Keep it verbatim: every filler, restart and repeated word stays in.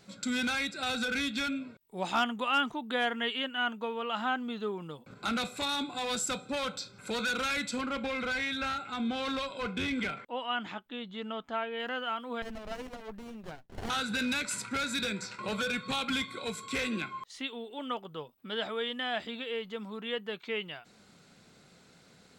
to unite as a region. waxaan go'aan ku gaarnay in aan gobol ahaan midowno and affirm our support for the right honorable Raila Amolo Odinga oo aan xaqiijino taageerada aan u hayno Raila Odinga as the next president of the Republic of Kenya si uu u noqdo madaxweynaha xiga ee Jamhuuriyadda Kenya